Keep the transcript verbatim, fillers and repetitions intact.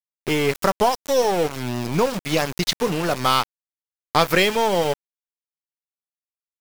e fra poco non vi anticipo nulla, ma avremo